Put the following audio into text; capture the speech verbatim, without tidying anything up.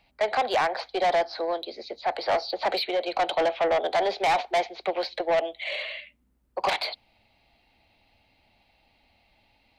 dann kommt die Angst wieder dazu und dieses, jetzt habe ich aus, jetzt habe ich wieder die Kontrolle verloren. Und dann ist mir erst meistens bewusst geworden, oh Gott,